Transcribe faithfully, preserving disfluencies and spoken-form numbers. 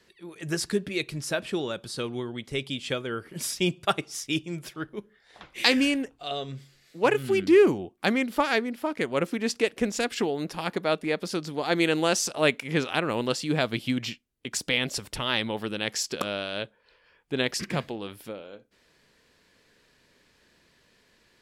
This could be a conceptual episode where we take each other scene by scene through. I mean, um, what if mm. we do? I mean, fu- I mean, fuck it. What if we just get conceptual and talk about the episodes? Of, I mean, unless like, because I don't know, unless you have a huge expanse of time over the next, uh, the next couple of. Uh...